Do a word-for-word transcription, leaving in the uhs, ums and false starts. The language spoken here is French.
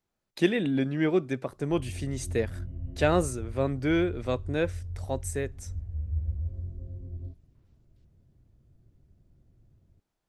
Quel est le numéro de département du Finistère? Quinze, vingt-deux, vingt-neuf, trente-sept.